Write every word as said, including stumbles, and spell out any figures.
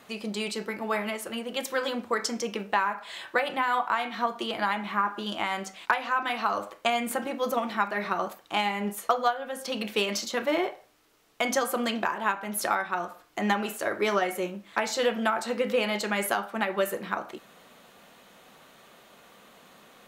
you can do to bring awareness, and I think it's really important to give back. Right now I'm healthy and I'm happy and I have my health, and some people don't have their health, and a lot of us take advantage of it until something bad happens to our health, and then we start realizing I should have not took advantage of myself when I wasn't healthy.